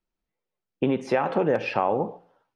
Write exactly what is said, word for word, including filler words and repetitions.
Initiator der Schau